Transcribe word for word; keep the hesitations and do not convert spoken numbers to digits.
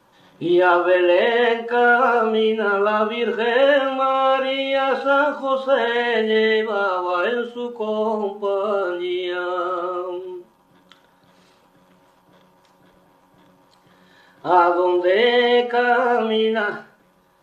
Y a Belén camina la Virgen María, San José llevaba en su compañía. A donde camina